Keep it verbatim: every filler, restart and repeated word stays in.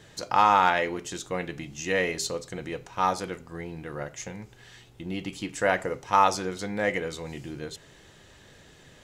I, which is going to be J, so it's going to be a positive green direction. You need to keep track of the positives and negatives when you do this.